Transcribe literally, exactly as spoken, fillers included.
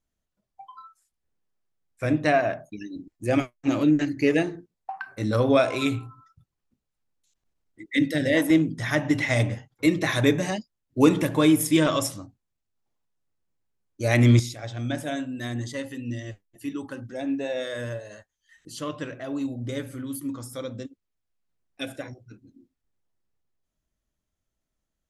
فانت يعني زي ما احنا قلنا كده، اللي هو ايه، انت لازم تحدد حاجه انت حاببها وانت كويس فيها اصلا. يعني مش عشان مثلا انا شايف ان في لوكال براند آه، شاطر قوي وجايب فلوس مكسره الدنيا، افتح.